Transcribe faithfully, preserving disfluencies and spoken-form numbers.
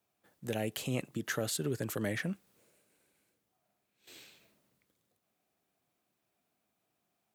that I can't be trusted with information.